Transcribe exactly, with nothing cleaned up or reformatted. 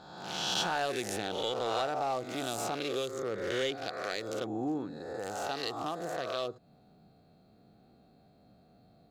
child example. What about, you know, somebody goes through a breakup, right? It's a wound. It's, some, it's not just like, oh,